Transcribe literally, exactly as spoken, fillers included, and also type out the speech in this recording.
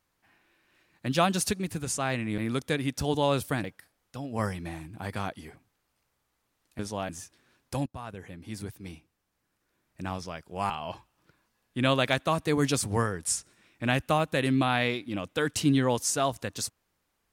And John just took me to the side and he, and he looked at it. He told all his friends, like, don't worry, man. I got you. His lines, don't bother him. He's with me. And I was like, wow. You know, like I thought they were just words. And I thought that in my, you know, thirteen-year-old self that just